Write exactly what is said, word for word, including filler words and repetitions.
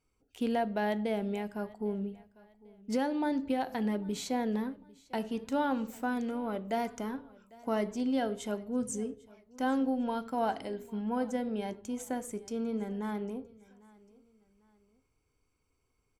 kila baada ya miaka kumi. Gell-Mann pia anabishana akitoa mfano wa data kwa ajili ya uchaguzi tangu mwaka wa elfu moja mia tisa sitini na nane